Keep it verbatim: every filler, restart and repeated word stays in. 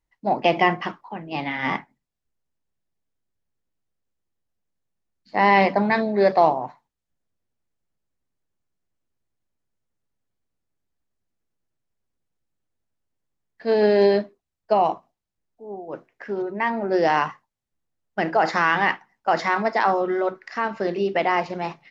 เหมาะแก่การพักผ่อนเนี่ยนะใช่ต้องนั่งเรือต่อคือเกาะกูดคือนั่งเรือเหมือนเกาะช้างอ่ะเกาะช้างมันจะเอารถข้ามเฟอร์รี่ไปได้ใช่ไหม